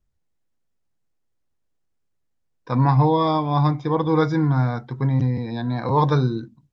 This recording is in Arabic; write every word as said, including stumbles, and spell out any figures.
طب ما هو ما هو انت برضو لازم آه، تكوني يعني واخده